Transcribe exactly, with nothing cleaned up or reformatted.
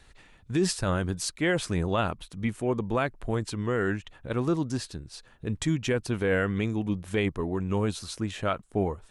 This time had scarcely elapsed before the black points emerged at a little distance, and two jets of air mingled with vapor were noiselessly shot forth.